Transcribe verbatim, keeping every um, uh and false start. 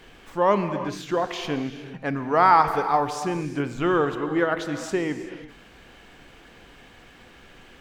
from the destruction and wrath that our sin deserves, but we are actually saved